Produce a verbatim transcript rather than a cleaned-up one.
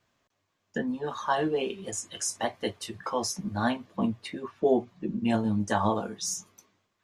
The new highway is expected to cost nine point two four million dollars.